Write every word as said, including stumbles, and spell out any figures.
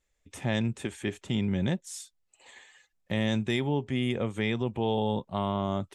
ten to fifteen minutes, and they will be available uh,